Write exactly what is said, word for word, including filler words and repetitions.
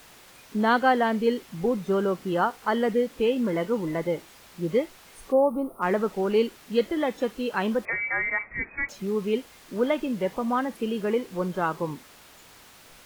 நாகாலாந்தில் பூட் ஜோலோகியா அல்லது தேய் மிளகு உள்ளது, இது ஸ்கோவில் அளவுகோலில் எட்டு லட்சத்தி ஐம்பத்தி யூவில் உலகின் வெப்பமான சிலிகளில் ஒன்றாகும்.